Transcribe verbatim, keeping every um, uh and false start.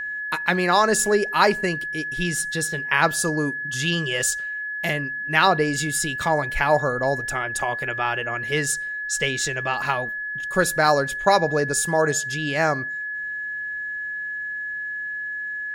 I mean, honestly, I think it, he's just an absolute genius. And nowadays you see Colin Cowherd all the time talking about it on his station about how Chris Ballard's probably the smartest G M